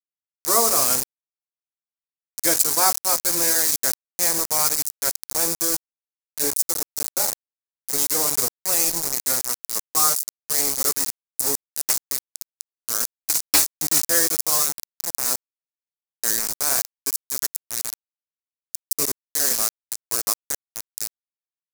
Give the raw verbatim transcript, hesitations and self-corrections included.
throw it on. You got your laptop in there, you got your camera body, you got your lenses, and it's super synthetic. When you go into a plane, when you go into a bus, a train, whatever you move, you can carry this on, uh, carry on back. This is different. So the carry on, worry about